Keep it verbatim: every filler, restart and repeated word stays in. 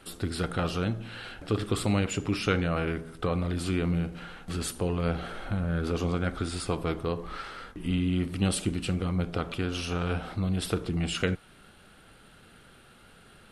z tych zakażeń. To tylko są moje przypuszczenia, jak to analizujemy w zespole zarządzania kryzysowego i wnioski wyciągamy takie, że no niestety mieszkańcy